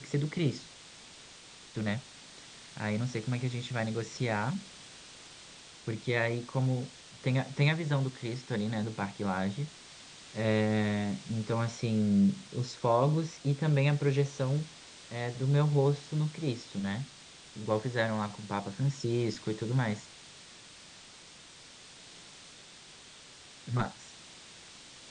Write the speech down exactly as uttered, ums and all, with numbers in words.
que ser do Cristo, né? Aí não sei como é que a gente vai negociar, porque aí como tem a, tem a visão do Cristo ali, né, do Parque Lage, é, então assim, os fogos e também a projeção é, do meu rosto no Cristo, né? Igual fizeram lá com o Papa Francisco e tudo mais. Mas